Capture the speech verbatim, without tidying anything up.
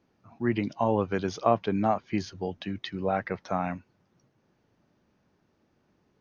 Reading all of it is often not feasible due to lack of time.